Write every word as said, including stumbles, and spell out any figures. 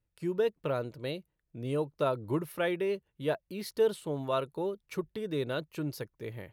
Quebec प्रांत में, नियोक्ता गुड फ़्राइडे या ईस्टर सोमवार को छुट्टी देना चुन सकते हैं।